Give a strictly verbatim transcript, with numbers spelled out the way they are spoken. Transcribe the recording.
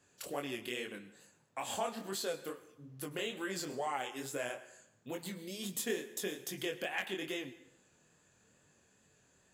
twenty a game, and one hundred percent the, the main reason why is that when you need to, to, to get back in a game,